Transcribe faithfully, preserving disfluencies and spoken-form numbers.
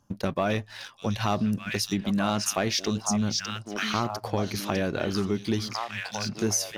dabei und haben das Webinar zwei Stunden hardcore gefeiert. Also wirklich, das